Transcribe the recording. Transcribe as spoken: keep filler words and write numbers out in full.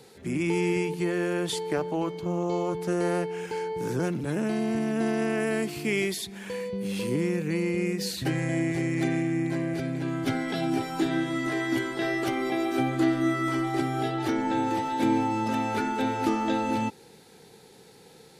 Πήγες κι από τότε δεν έχεις γυρίσει.